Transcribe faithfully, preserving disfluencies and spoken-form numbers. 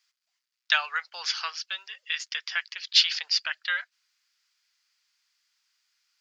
Dalrymple's husband is Detective Chief Inspector